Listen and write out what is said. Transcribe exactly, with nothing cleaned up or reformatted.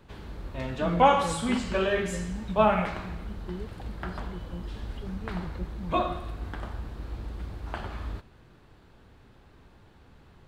And jump up, switch the legs, bang. Huh.